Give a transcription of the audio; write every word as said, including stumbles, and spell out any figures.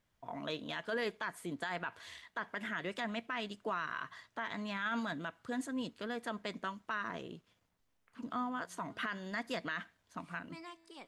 ของอะไรอย่างเงี้ยก็เลยตัดสินใจแบบตัดปัญหาด้วยกันไม่ไปดีกว่าแต่อันเนี้ยเหมือนแบบเพื่อนสนิทก็เลยจำเป็นต้องไปคุณอ้อว่าสองพันน่าเกลียดไหมสองพันไม่น่าเกลียด